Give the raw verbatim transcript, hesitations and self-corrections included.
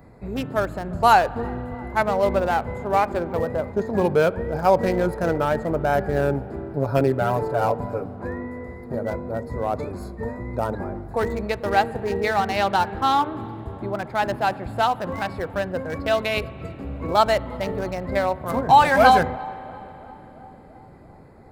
heat person, but having a little bit of that sriracha to go with it. Just a little bit. The jalapeno is kind of nice on the back end. A little honey balanced out. But yeah, that, that sriracha is dynamite. Of course, you can get the recipe here on A L dot com. If you want to try this out yourself, impress your friends at their tailgate. We love it. Thank you again, Terrell, for sure, all your help.